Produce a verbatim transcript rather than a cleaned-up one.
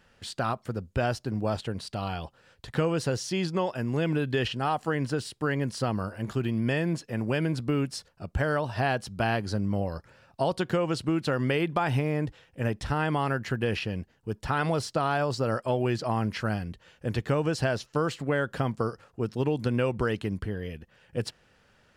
Stop for the best in Western style. Tecovas has seasonal and limited edition offerings this spring and summer, including men's and women's boots, apparel, hats, bags, and more. All Tecovas boots are made by hand in a time-honored tradition with timeless styles that are always on trend. And Tecovas has first wear comfort with little to no break-in period. It's